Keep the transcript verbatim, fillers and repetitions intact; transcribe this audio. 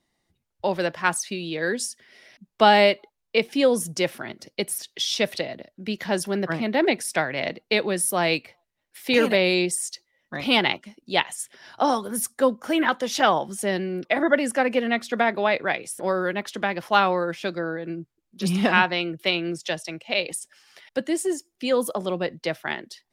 over the past few years, but it feels different. It's shifted because when the right. pandemic started, it was like fear-based panic. panic. Yes. Oh, let's go clean out the shelves and everybody's got to get an extra bag of white rice or an extra bag of flour or sugar and just yeah. having things just in case. But this is feels a little bit different.